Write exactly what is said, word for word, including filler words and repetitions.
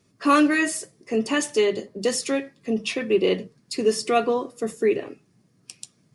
Congress contested district contributed to the struggle for freedom.